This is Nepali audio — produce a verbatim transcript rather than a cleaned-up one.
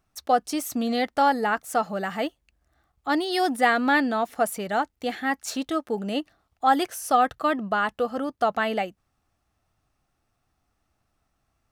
पच्चिस मिनेट त लाग्छ होला है, अनि यो जाममा नफसेर त्यहाँ छिटो पुग्ने अलिक सर्टकट बाटोहरू तपाईँलाई